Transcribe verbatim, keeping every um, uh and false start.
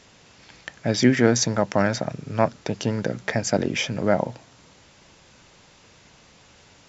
as usual Singaporeans are not taking the cancellation well